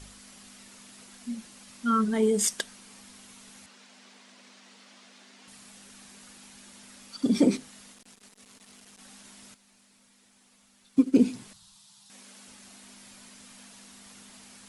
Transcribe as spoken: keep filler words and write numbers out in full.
हाँ, हाईएस्ट।